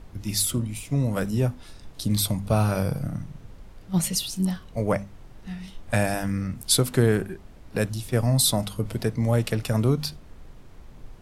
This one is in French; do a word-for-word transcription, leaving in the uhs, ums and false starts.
des solutions, on va dire, qui ne sont pas... Euh... Pensée suicidaire. Ouais. Ah oui. Euh, sauf que la différence entre peut-être moi et quelqu'un d'autre,